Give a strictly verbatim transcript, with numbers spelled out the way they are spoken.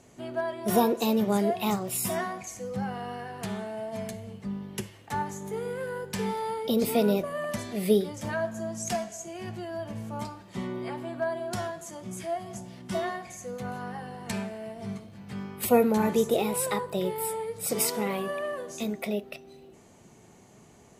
than anyone else. Infinite V. For more B T S updates, subscribe and click